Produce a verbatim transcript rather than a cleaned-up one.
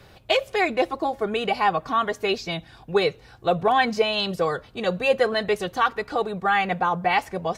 It's very difficult for me to have a conversation with LeBron James or, you know, be at the Olympics or talk to Kobe Bryant about basketball